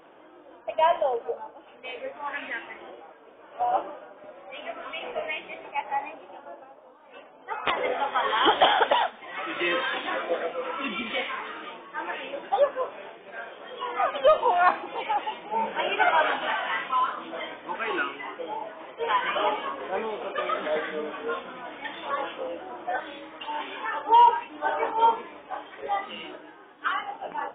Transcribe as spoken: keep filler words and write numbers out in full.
Tagalog. Hindi, gusto ko ng Japanese. Oo. Hindi ka po may information ka sana hindi ka po. Nakasalit ka pala. Ijit. Ijit. Tama kayo. Ayoko. Ayoko nga. Mahirap ka maglasa. Okay lang. Ano ito tayo? Ako! Ako!